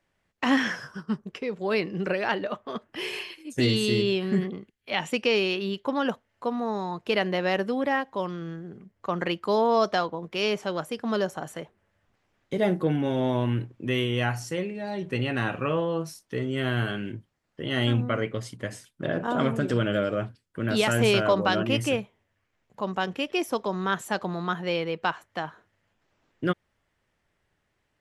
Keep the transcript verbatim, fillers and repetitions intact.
Ah, qué buen regalo. Sí, sí. Y mm, así que, ¿y cómo los, cómo quieran de verdura con, con ricota o con queso, algo así? ¿Cómo los hace? Eran como de acelga y tenían arroz, tenían, tenían ahí un par Ah, de cositas. Eh, Estaba ah, bastante bueno, la verdad. Con una ¿y hace salsa con boloñesa. panqueque? ¿Con panqueques o con masa como más de, de pasta?